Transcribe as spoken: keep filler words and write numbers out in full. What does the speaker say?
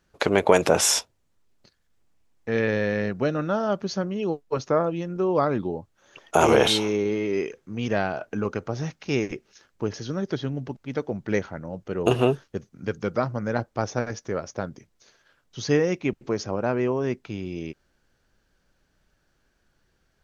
¿Qué me cuentas? Eh, bueno, nada, pues amigo, estaba viendo algo. A ver, Eh, mira, lo que pasa es que, pues es una situación un poquito compleja, ¿no? Pero ujú, de, de- de todas maneras pasa este bastante. Sucede que, pues ahora veo de que